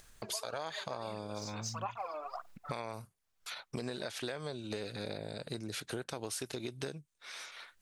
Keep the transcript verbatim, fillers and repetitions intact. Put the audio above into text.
بصراحة بس الصراحة اه من الافلام اللي اللي فكرتها بسيطة جدا